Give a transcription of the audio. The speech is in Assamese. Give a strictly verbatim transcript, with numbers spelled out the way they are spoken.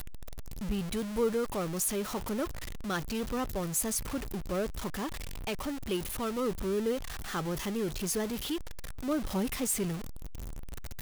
বিদ্যুৎ ব'ৰ্ডৰ কৰ্মচাৰীসকলক মাটিৰ পৰা পঞ্চাছ ফুট ওপৰত থকা এখন প্লেটফৰ্মৰ ওপৰলৈ সাৱধানে উঠি যোৱা দেখি মই ভয় খাইছিলোঁ।